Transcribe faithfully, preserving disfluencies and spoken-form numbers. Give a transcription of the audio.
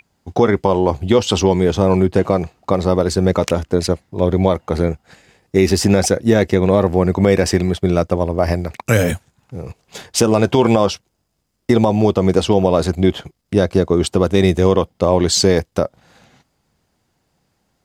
koripallo, jossa Suomi on saanut nyt ekan kansainvälisen megatähtensä Lauri Markkasen. Ei se sinänsä jääkiekon arvoa niin kuin meidän silmissä millään tavalla vähennä. Ei. Joo. Sellainen turnaus ilman muuta, mitä suomalaiset nyt jääkiekoystävät eniten odottaa, olisi se, että